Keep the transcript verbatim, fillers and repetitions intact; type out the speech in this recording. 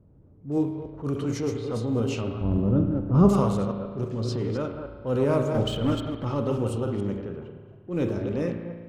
Bu kurutucu sabun ve şampuanların daha fazla kurutmasıyla bariyer fonksiyonu daha da bozulabilmektedir. Bu nedenle